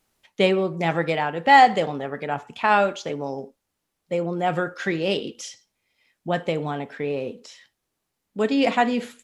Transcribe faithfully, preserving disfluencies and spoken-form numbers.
They will never get out of bed. They will never get off the couch. They will, they will never create what they want to create. What do you, how do you